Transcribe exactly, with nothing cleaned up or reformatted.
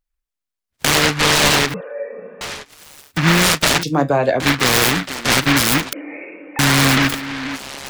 I would, uh, to my bed every day, every week, and